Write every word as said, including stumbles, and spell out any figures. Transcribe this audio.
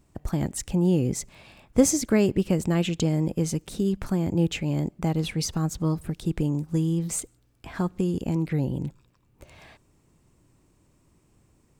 plants can use. This is great because nitrogen is a key plant nutrient that is responsible for keeping leaves healthy and green.